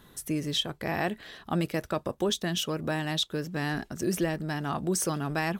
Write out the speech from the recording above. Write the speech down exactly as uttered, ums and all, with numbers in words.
tíz is akár, amiket kap a postán sorbaállás közben, az üzletben, a buszon, a bárhol,